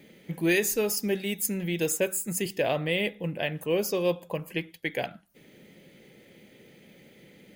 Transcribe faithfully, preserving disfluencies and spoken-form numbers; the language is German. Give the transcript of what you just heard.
Guesos-Milizen widersetzten sich der Armee und ein größerer Konflikt begann.